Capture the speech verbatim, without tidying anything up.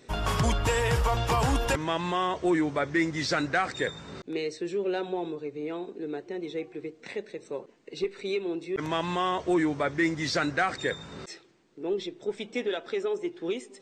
Maman Oyo Babengi Jeanne d'Arc. Mais ce jour-là, moi, en me réveillant, le matin, déjà, il pleuvait très, très fort. J'ai prié mon Dieu. Maman Oyo Babengi Jeanne d'Arc. Donc, j'ai profité de la présence des touristes.